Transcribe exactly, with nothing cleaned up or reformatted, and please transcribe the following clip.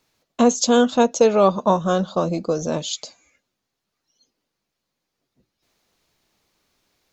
از چند خط راه آهن خواهی گذشت.